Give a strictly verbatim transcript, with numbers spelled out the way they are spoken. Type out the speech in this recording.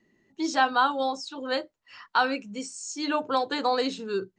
pyjama ou en survêt avec des silos plantés dans les cheveux.